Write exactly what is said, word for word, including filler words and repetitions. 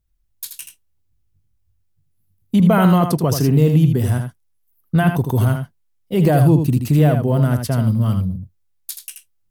ibe anọ atụkwasịrị n'elu ibe ha. N'akụkụ ha, ị ga-ahụ okirikiri abụọ na-acha anụnụ anụnụ.